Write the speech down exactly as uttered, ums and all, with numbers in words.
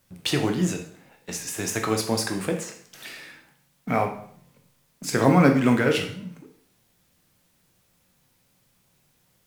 Pyrolyse, est-ce que ça correspond à ce que vous faites? Alors, c'est vraiment un abus de langage.